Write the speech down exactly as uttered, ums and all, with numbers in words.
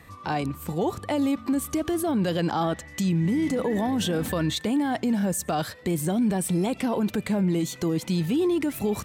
Ein Fruchterlebnis der besonderen Art. Die milde Orange von Stenger in Hösbach. Besonders lecker und bekömmlich durch die wenige Frucht